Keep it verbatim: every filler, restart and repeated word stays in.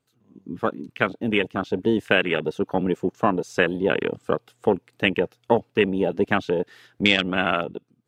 en del kanske blir färgade, så kommer det fortfarande sälja ju. För att folk tänker att oh, det är mer, det kanske är mer med